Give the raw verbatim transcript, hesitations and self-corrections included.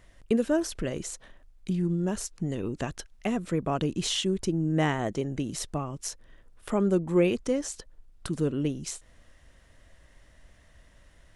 In the first place, you must know that everybody is shooting mad in these parts, from the greatest to the least.